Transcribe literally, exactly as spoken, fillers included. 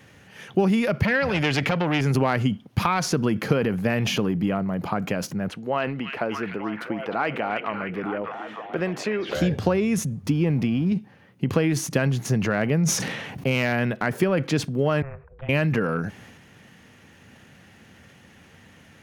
Well, he apparently there's a couple reasons why he possibly could eventually be on my podcast. And that's one, because of the retweet that I got on my video. But then two, he plays D and D. He plays Dungeons and Dragons. And I feel like just one ander